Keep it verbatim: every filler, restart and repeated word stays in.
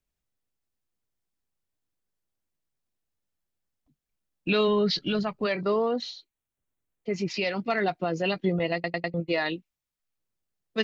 Los, los acuerdos que se hicieron para la paz de la Primera Guerra Mundial,